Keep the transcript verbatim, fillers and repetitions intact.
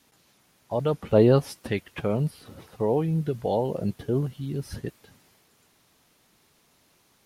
Other players take turns throwing the ball until he is hit.